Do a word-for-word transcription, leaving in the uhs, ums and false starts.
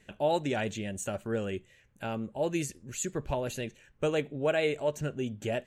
all the I G N stuff, really. Um, all these super polished things. But like what I ultimately get